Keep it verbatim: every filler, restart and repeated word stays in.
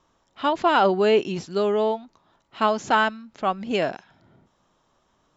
How Far away IS Lorong How Sun from here